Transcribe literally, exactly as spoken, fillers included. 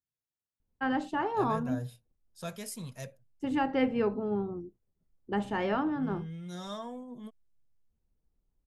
A da É Xiaomi. verdade. Só que assim, é Você já teve algum da Xiaomi ou não? não.